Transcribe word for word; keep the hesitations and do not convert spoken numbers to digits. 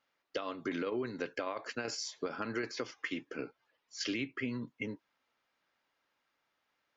Down below in the darkness were hundreds of people, sleeping in